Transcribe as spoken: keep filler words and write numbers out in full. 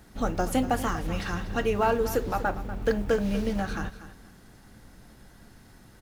ผลต่อเส้นประสาทไหมคะพอดีว่ารู้สึกว่าแบบตึงๆนิดนึงอะค่ะ